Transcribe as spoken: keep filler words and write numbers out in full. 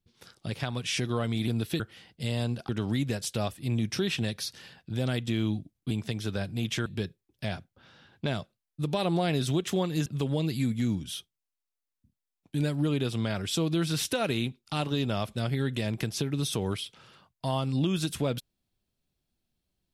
like how much sugar I'm eating, the fit, and to read that stuff in Nutritionix than I do being things of that nature bit app. Now, the bottom line is which one is the one that you use? And that really doesn't matter. So there's a study, oddly enough, now here again, consider the source, on Lose Its website.